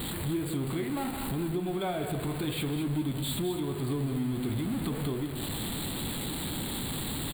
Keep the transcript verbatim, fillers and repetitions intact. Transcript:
ЄС і Україна, вони домовляються про те, що вони будуть створювати зону вільної торгівлі, тобто від